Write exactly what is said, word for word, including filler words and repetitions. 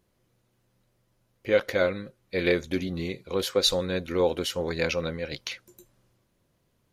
Pierre Kalm, élève de Linné, reçoit son aide lors de son voyage en Amérique.